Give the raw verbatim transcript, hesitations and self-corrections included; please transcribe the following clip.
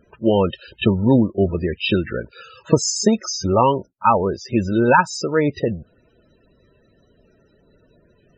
want to rule over their children. For six long hours, his lacerated